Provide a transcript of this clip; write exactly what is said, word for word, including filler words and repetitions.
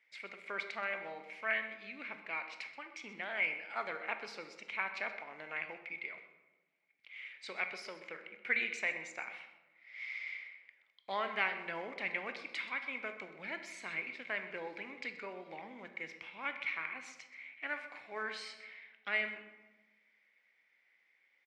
For the first time, well, friend, you have got twenty-nine other episodes to catch up on, and I hope you do. So episode thirty, pretty exciting stuff. On that note, I know I keep talking about the website that I'm building to go along with this podcast, and of course, I am